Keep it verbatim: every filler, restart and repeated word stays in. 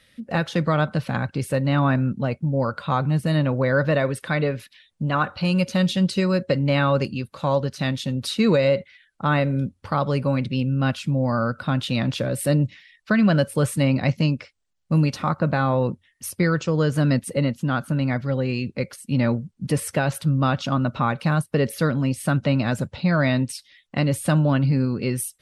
actually brought up the fact. He said, now I'm like more cognizant and aware of it. I was kind of not paying attention to it, but now that you've called attention to it, I'm probably going to be much more conscientious. And for anyone that's listening, I think when we talk about spiritualism, it's, and it's not something I've really, you know, discussed much on the podcast, but it's certainly something as a parent and as someone who is